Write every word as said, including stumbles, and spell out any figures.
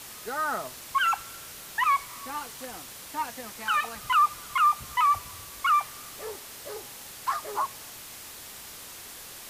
Girl. Talk to him. Talk to him, cowboy.